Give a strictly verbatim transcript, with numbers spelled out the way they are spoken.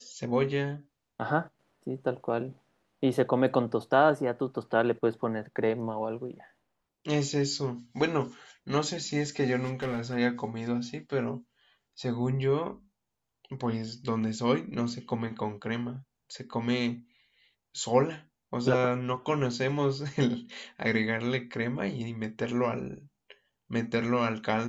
cebolla. Ajá, sí, tal cual. Y se come con tostadas y a tu tostada le puedes poner crema o algo y ya. Es eso. Bueno, no sé si es que yo nunca las haya comido así, pero según yo, pues donde soy no se come con crema, se come sola. O La- sea, no conocemos el agregarle crema y meterlo al meterlo al caldo.